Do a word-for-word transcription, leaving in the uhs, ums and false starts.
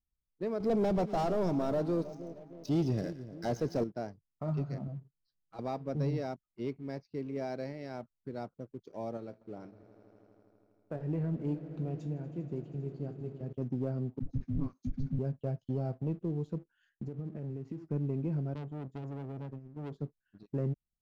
नहीं मतलब मैं बता रहा हूँ हमारा जो चीज है ऐसे चलता है। हाँ हाँ ठीक है। हाँ। अब आप बताइए, हम्म, आप एक मैच के लिए आ रहे हैं या फिर आपका कुछ और अलग प्लान है? पहले हम एक मैच में आके देखेंगे कि आपने क्या क्या दिया हमको, दिया क्या किया आपने, तो वो सब जब हम एनालिसिस कर लेंगे, हमारा जो जज वगैरह रहेंगे वो सब जी। प्लानिंग